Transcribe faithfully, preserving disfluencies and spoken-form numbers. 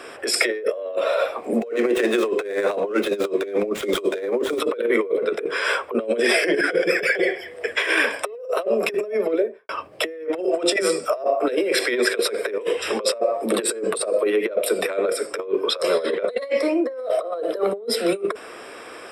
इसके बॉडी में चेंजेस होते हैं, हार्मोनल चेंजेस होते हैं, मूड स्विंग्स होते हैं। मूड स्विंग्स तो पहले भी हुआ करते थे, वो नॉर्मली तो हम कितना भी बोले कि वो वो चीज़ आप नहीं एक्सपीरियंस कर सकते हो, बस आप जैसे बस आप वही है कि आपसे ध्यान रख सकते हो सामने वाले का। I think the uh, the most beautiful